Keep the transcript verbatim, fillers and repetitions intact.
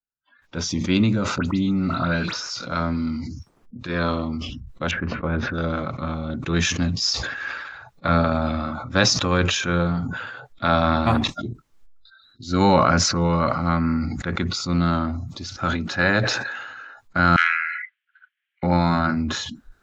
dass sie weniger verdienen als ähm, der beispielsweise äh, Durchschnitts äh, Westdeutsche. Äh, so, also ähm, da gibt es so eine Disparität. Äh, und